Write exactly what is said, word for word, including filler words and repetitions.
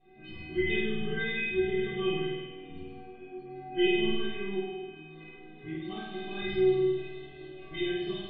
We give you praise, we give you glory. We honor you, we magnify you, we exalt